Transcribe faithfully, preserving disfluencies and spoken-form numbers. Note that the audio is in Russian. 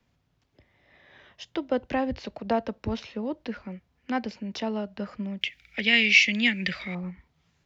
Чтобы отправиться куда-то после отдыха, надо сначала отдохнуть. А я еще не отдыхала.